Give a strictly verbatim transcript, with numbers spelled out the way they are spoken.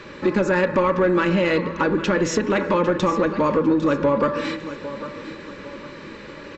Because I had Barbara in my head, I would try to sit like Barbara, talk like Barbara, move like Barbara.